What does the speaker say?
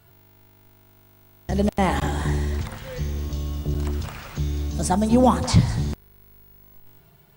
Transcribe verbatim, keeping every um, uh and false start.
And now, for something you want.